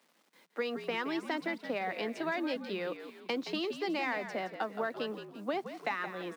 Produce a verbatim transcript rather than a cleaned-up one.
Bring family-centered care into our N I C U and change the narrative of working with families